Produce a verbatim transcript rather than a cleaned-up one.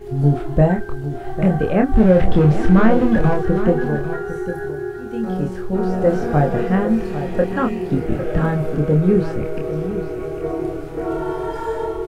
moved back, and the emperor came smiling out of the door, leading his hostess by the hand, but not keeping time to the music.